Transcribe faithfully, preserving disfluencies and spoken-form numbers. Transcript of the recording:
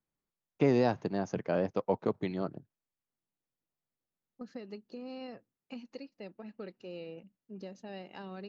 ¿Qué ideas tenés acerca de esto o qué opiniones? Pues fíjate que es triste, pues, porque ya sabes, ahora